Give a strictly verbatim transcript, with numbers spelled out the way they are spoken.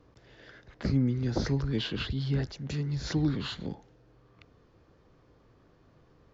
ты меня слышишь я тебя не слышу